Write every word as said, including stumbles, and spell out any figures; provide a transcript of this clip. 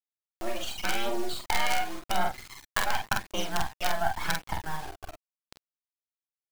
really strange, um, but I like Buffy a lot, you're a lot of Hunter,